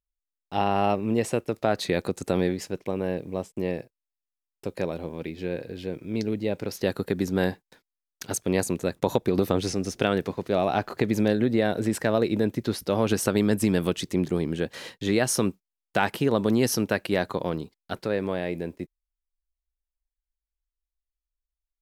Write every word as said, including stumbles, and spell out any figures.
A mne sa to páči, ako to tam je vysvetlené, vlastne to Keller hovorí, že, že my ľudia proste ako keby sme, aspoň ja som to tak pochopil, dúfam, že som to správne pochopil, ale ako keby sme ľudia získavali identitu z toho, že sa vymedzíme voči tým druhým, že, že ja som taký, lebo nie som taký ako oni. A to je moja identita.